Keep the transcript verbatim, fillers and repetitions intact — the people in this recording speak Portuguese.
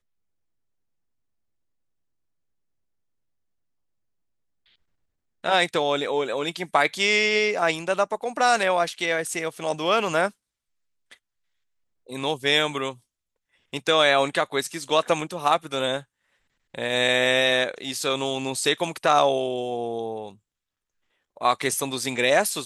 Ah, então o, Li- o, o Linkin Park ainda dá pra comprar, né? Eu acho que vai ser o final do ano, né? Em novembro. Então é a única coisa que esgota muito rápido, né? É, isso eu não, não sei como que tá o, a questão dos ingressos.